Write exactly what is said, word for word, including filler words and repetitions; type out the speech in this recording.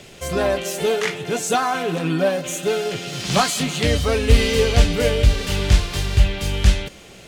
Das Letzte, das Allerletzte, was ich je verlieren will.